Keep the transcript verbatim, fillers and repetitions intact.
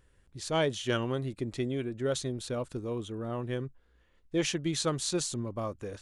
Besides, gentlemen, he continued, addressing himself to those around him, there should be some system about this.